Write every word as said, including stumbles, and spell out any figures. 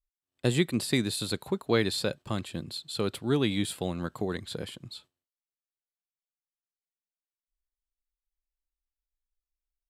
As you can see, this is a quick way to set punch-ins, so it's really useful in recording sessions.